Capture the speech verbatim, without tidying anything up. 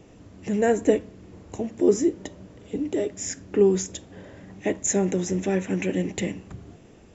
The Nasdaq Composite Index closed at seven thousand five hundred and ten.